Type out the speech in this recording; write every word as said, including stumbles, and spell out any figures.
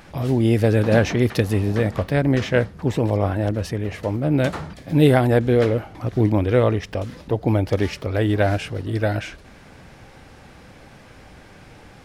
Az új évezred első évtizedének a termése, huszonvalahány elbeszélés van benne. Néhány ebből hát úgymond realista, dokumentarista leírás vagy írás.